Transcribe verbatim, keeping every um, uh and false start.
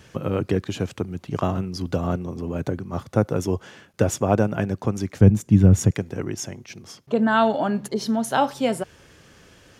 äh, Geldgeschäfte mit Iran, Sudan und so weiter gemacht hat. Also das war dann eine Konsequenz dieser Secondary Sanctions. Genau, und ich muss auch hier sagen,